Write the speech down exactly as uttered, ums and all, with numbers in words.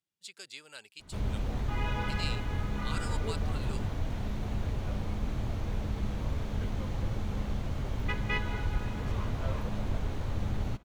సామాజిక జీవనానికి చిహ్నం. ఇది ఆరవ పాత్రలో